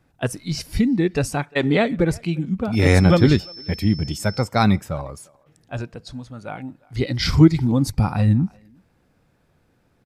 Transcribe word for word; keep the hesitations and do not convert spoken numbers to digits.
Also ich finde, das sagt er mehr über das Gegenüber. Ja, ja, natürlich. Über natürlich, über dich sagt das gar nichts aus. Also dazu muss man sagen, wir entschuldigen uns bei allen.